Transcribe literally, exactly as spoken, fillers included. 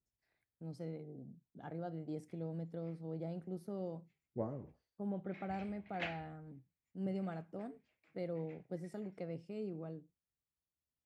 no sé, arriba de diez kilómetros o ya incluso Wow. como prepararme para un medio maratón, pero pues es algo que dejé igual.